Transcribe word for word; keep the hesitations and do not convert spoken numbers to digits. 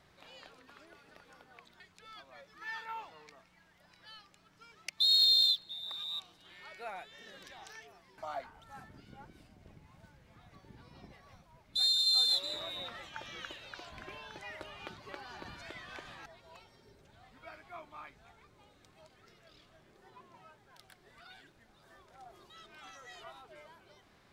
Good. Mike. You better go, Mike.